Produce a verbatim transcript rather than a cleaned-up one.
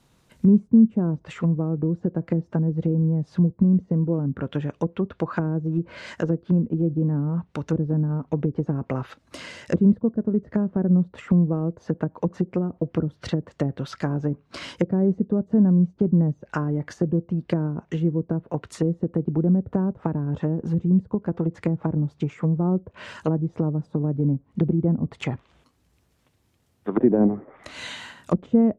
Místní část Šumvaldu se také stane zřejmě smutným symbolem, protože odtud pochází zatím jediná potvrzená oběť záplav. Římskokatolická farnost Šumvald se tak ocitla uprostřed této zkázy. Jaká je situace na místě dnes a jak se dotýká života v obci, se teď budeme ptát faráře z římskokatolické farnosti Šumvald Ladislava Sovadiny. Dobrý den, otče. Dobrý den. Otče,